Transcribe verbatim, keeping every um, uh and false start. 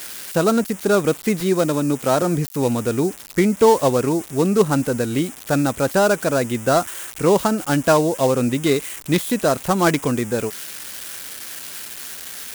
ಚಲನಚಿತ್ರ ವೃತ್ತಿಜೀವನವನ್ನು ಪ್ರಾರಂಭಿಸುವ ಮೊದಲು, ಪಿಂಟೋ ಅವರು ಒಂದು ಹಂತದಲ್ಲಿ ತನ್ನ ಪ್ರಚಾರಕರಾಗಿದ್ದ ರೋಹನ್ ಅಂಟಾವೊ ಅವರೊಂದಿಗೆ ನಿಶ್ಚಿತಾರ್ಥ ಮಾಡಿಕೊಂಡಿದ್ದರು.